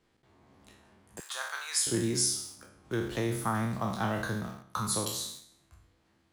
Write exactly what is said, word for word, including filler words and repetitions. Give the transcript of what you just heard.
The Japanese release will play fine on American consoles.